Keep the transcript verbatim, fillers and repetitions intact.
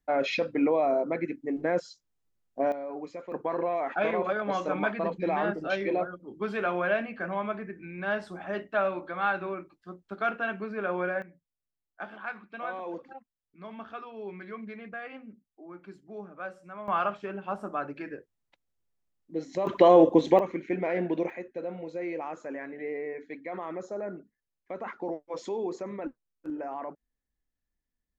الشاب اللي هو ماجد ابن الناس، آه، وسافر بره ايوه احترف، ايوه، ما هو بس كان لما ماجد احترف ابن طلع عنده الناس، ايوه مشكله. ايوه، الجزء الاولاني كان هو ماجد ابن الناس وحته والجماعه دول، كنت افتكرت انا الجزء الاولاني. اخر حاجه كنت انا واقف اه وت- عليها ان هم خدوا مليون جنيه باين وكسبوها، بس انما ما اعرفش ايه اللي حصل بعد كده. بالظبط. اه وكزبره في الفيلم قايم بدور حته دمه زي العسل يعني. في الجامعه مثلا فتح كرواسون وسمى العربيه